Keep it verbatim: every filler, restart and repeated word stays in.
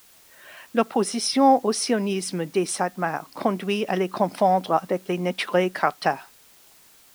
L'opposition au sionisme des Satmars conduit à les confondre avec les Neturei Kharta.